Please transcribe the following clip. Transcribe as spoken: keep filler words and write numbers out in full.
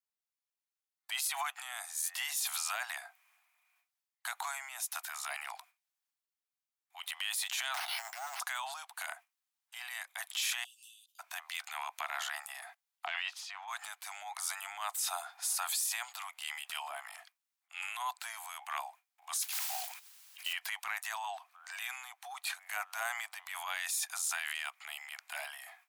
Ты сегодня здесь, в зале? Какое место ты занял? У тебя сейчас чемпионская улыбка или отчаяние от обидного поражения? А ведь сегодня ты мог заниматься совсем другими делами. Но ты выбрал баскетбол. И ты проделал длинный путь, годами добиваясь заветной медали.